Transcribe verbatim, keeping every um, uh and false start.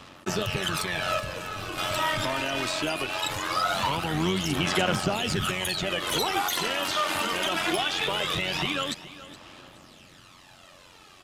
Is up over Sanders. Carnell with seven. Omoruyi, he's got a size advantage, had a great chance, and a flush by Candido.